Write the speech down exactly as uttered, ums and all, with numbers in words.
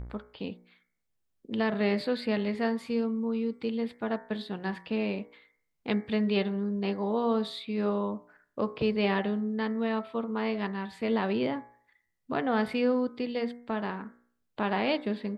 porque las redes sociales han sido muy útiles para personas que emprendieron un negocio o que idearon una nueva forma de ganarse la vida. Bueno, ha sido útiles para, para ellos en